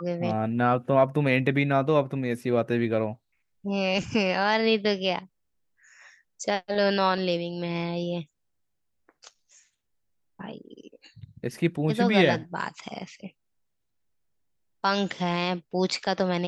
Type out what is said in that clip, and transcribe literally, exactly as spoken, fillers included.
में। हाँ ना, अब तुम अब तुम एंट भी ना दो, अब तुम ऐसी बातें भी करो। और नहीं तो क्या। चलो नॉन लिविंग में है ये। भाई इसकी ये पूंछ तो भी है? गलत बात है ऐसे। पंख है, पूछ का तो मैंने